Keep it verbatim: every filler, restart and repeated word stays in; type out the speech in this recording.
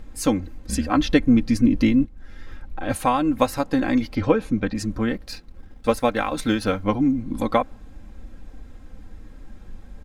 so, sich anstecken mit diesen Ideen, erfahren, was hat denn eigentlich geholfen bei diesem Projekt? Was war der Auslöser? Warum gab